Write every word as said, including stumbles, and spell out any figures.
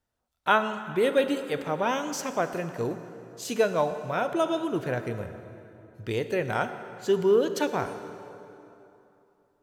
आं बेबायदि एफाबां साफा ट्रेनखौ सिगाङाव माब्लाबाबो नुफेराखैमोन! बे ट्रेनआ जोबोद साफा!